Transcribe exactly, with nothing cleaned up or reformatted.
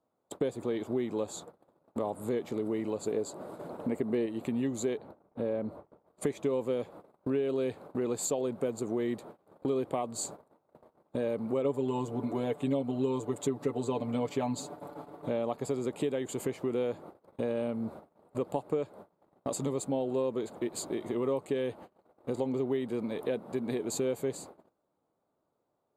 basically it's weedless, well virtually weedless it is, and it can be, you can use it um, fished over really, really solid beds of weed, lily pads, um, where other lures wouldn't work. Your normal lures with two tribbles on them, no chance. Uh, like I said, as a kid I used to fish with a, um, the popper. That's another small lure, but it's, it's, it, it was okay as long as the weed didn't, it didn't hit the surface.